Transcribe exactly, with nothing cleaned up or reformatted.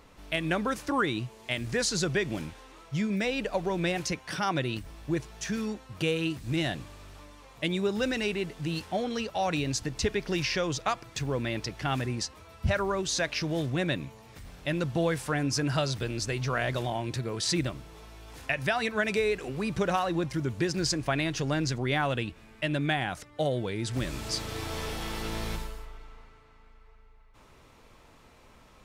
And number three, and this is a big one, you made a romantic comedy with two gay men. And you eliminated the only audience that typically shows up to romantic comedies, heterosexual women, and the boyfriends and husbands they drag along to go see them. At Valiant Renegade, we put Hollywood through the business and financial lens of reality, and the math always wins.